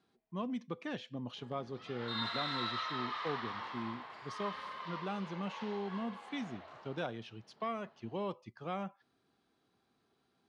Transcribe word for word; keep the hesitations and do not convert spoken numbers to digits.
מאוד מתבקש במחשבה הזאת שנדל"ן הוא איזשהו עוגן, כי בסוף נדל"ן זה משהו מאוד פיזי, אתה יודע, יש רצפה, קירות, תקרה,